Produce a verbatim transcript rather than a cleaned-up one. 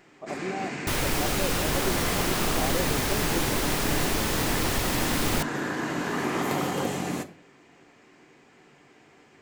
अपना